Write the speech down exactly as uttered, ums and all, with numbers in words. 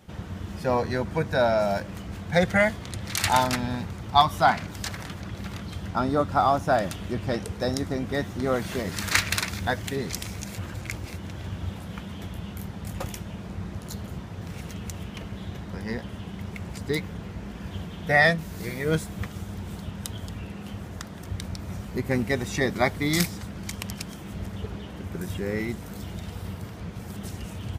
So you put the paper on outside, on your car outside. You can then you can get your shape like this. Put here, stick. Then you use. You can get a shade like this. Put the shade.